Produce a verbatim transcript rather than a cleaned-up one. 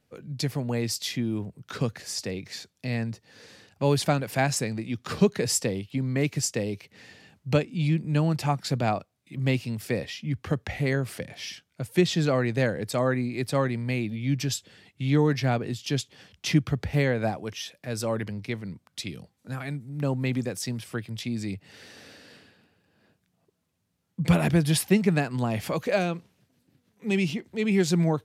different ways to cook steaks. And I've always found it fascinating that you cook a steak, you make a steak, but you no one talks about making fish. You prepare fish. A fish is already there. It's already it's already made. You just your job is just to prepare that which has already been given to you. Now, I know maybe that seems freaking cheesy, but I've been just thinking that in life. Okay, um, maybe here, maybe here's a more